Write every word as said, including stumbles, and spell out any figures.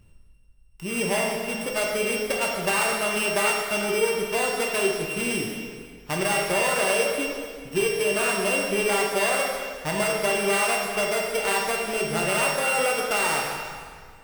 कि हम किछु अतिरिक्त अखबार मंगेबाक अनुरोध कऽ सकैत छी? हमरा डर अछि जे तेना नहि भेला पर हमर परिवारक सदस्य आपस में झगड़ा करऽ लगता।